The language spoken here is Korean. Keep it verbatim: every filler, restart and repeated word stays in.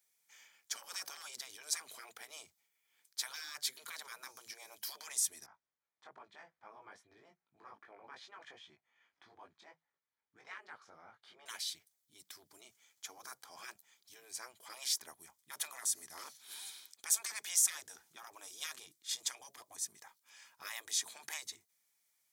저보다도 이제 윤상 고향 팬이 제가 지금까지 만난 분 중에는 두 분 있습니다. 첫 번째, 방금 말씀드린 문학평론가 신영철 씨. 두 번째, 위대한 작사가 김이나 씨. 이 두 분이 저보다 더한 윤상 광이시더라고요. 여튼 그렇습니다. 배순탁의 비사이드 여러분의 이야기 신청곡 받고 있습니다. 아이엠비씨 홈페이지